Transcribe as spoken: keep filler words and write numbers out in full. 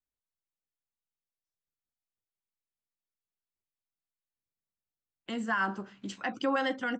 Exato. E, tipo, é porque o eletrônico